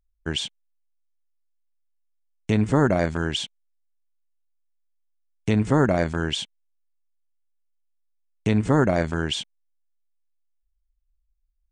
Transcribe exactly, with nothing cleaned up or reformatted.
Invertivers. Invertivers. Invertivers.